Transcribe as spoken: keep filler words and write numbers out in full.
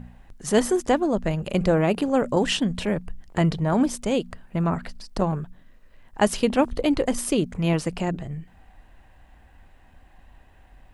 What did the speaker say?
"This is developing into a regular ocean trip, and no mistake," remarked Tom, as he dropped into a seat near the cabin.